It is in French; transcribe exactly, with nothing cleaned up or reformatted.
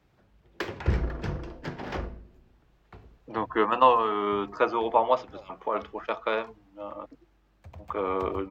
Donc euh, maintenant, euh, treize euros par mois, ça peut être un poil trop cher quand même. Euh, donc euh,